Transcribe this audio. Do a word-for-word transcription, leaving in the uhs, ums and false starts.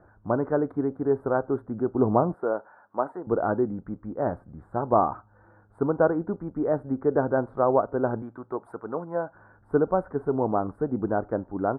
manakala kira-kira seratus tiga puluh mangsa masih berada di P P S di Sabah. Sementara itu, P P S di Kedah dan Sarawak telah ditutup sepenuhnya selepas kesemua mangsa dibenarkan pulang